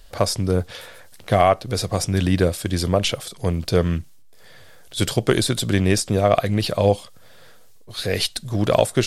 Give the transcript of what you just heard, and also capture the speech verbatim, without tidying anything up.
passende Guard, besser passende Leader für diese Mannschaft. Und ähm, diese Truppe ist jetzt über die nächsten Jahre eigentlich auch recht gut aufgestellt.